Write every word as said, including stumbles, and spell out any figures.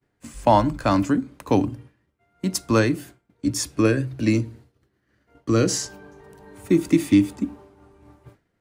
phone, country, code. It's play, it's play, play, plus fifty fifty,